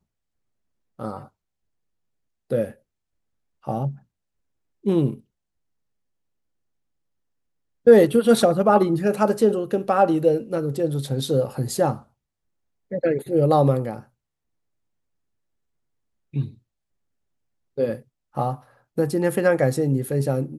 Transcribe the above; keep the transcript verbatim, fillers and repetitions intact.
啊，对，好，嗯。对，就是说小城巴黎，你看它的建筑跟巴黎的那种建筑城市很像，非常有富有浪漫感。嗯，对，好，那今天非常感谢你分享